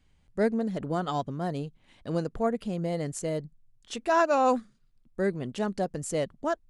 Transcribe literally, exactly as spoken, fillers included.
Bergman had won all the money, and when the porter came in and said, "Chicago," Bergman jumped up and said, "What